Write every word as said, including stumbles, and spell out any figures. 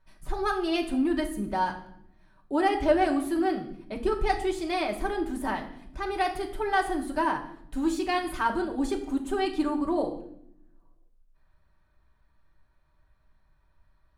성황리에 종료됐습니다. 올해 대회 우승은 에티오피아 출신의 서른두 살 타미라트 톨라 선수가 두 시간 사 분 오십구 초의 기록으로